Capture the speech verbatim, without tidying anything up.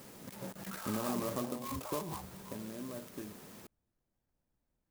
انما لما دخلت الخطة كان يا اما هتسجن.